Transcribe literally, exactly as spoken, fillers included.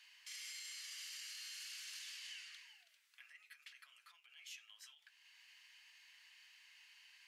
And then you can click on the combination nozzle